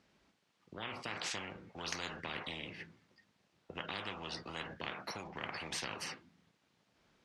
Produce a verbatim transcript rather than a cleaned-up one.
One faction was led by Eve, the other was led by Cobra himself.